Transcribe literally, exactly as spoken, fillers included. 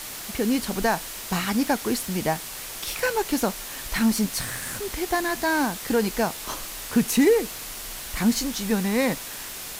변이 저보다 많이 갖고 있습니다. 기가 막혀서 당신 참 대단하다. 그러니까 그치? 당신 주변에